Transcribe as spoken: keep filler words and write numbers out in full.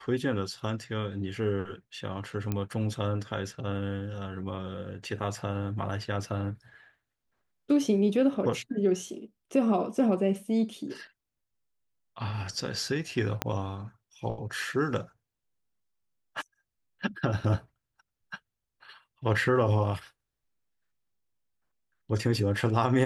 推荐的餐厅，你是想吃什么中餐、泰餐啊，什么其他餐、马来西亚餐？都行，你觉得好吃或的就行，最好最好在 city。啊，在 City 的话，好吃的，好吃的话，我挺喜欢吃拉面